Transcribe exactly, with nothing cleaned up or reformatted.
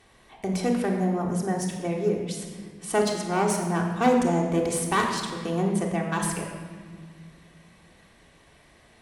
and took from them what was most for their use. Such as were also not quite dead, they dispatched with the ends of their muskets.